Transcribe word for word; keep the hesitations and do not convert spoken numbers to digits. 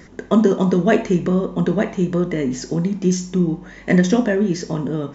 on the on the white table on the white table there is only these two and the strawberry is on a